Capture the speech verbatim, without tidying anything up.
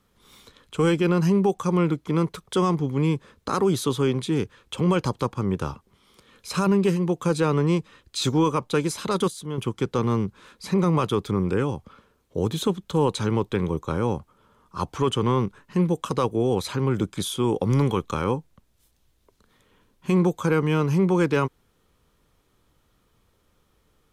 저에게는 행복함을 느끼는 특정한 부분이 따로 있어서인지 정말 답답합니다. 사는 게 행복하지 않으니 지구가 갑자기 사라졌으면 좋겠다는 생각마저 드는데요. 어디서부터 잘못된 걸까요? 앞으로 저는 행복하다고 삶을 느낄 수 없는 걸까요? 행복하려면 행복에 대한